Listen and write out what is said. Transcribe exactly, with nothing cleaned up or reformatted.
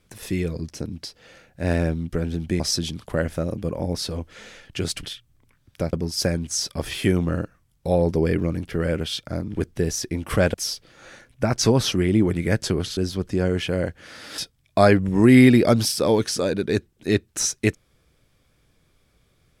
the field and um, Brendan being hostage in Querfell, but also just that double sense of humour all the way running throughout it, and with this incredible, that's us really when you get to it, is what the Irish are. I really, I'm so excited. It, it's, it.